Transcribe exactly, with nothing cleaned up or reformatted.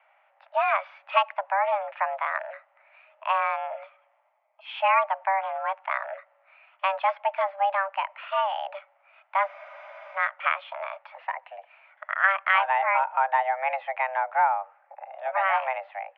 Yes, take the burden from them and share the burden with them. And just because we don't get paid, that's not passionate. Exactly. I, I've or, heard, or, or that your ministry cannot grow. Look right. at your ministry.